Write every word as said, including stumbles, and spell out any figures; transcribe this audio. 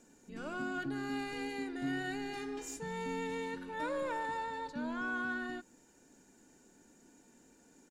Your name in secret